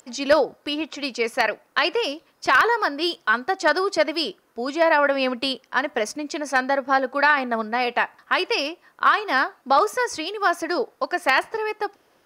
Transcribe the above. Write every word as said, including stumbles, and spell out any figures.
జిలో PhD చేశారు. అయితే చాలా మంది అంత చదువు చదివి పూజారి అవడం ఏమిటి అని ప్రశ్నించిన సందర్భాలు కూడా ఆయన ఉన్నాయట. అయితే ఆయన బహుశా శ్రీనివాసుడు ఒక శాస్త్రవేత్త